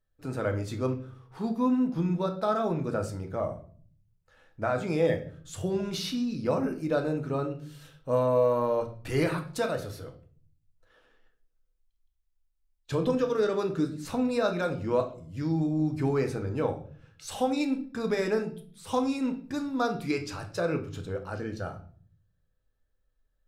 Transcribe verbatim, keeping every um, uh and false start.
같은 사람이 지금 후금군과 따라온 거지 않습니까? 나중에 송시열이라는 그런 어, 대학자가 있었어요. 전통적으로 여러분 그 성리학이랑 유, 유교에서는요, 성인급에는 성인 끝만 뒤에 자자를 붙여줘요. 아들자.